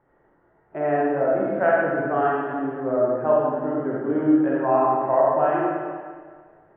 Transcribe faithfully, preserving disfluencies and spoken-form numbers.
And uh, these tracks are designed to um, help improve their blues and rock guitar playing.